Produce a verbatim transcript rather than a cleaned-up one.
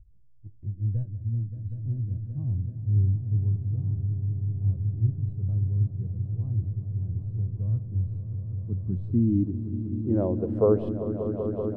And that view is fully to come through the Word of God. Uh, the entrance of thy word giveth light, and so darkness would precede, you know, the first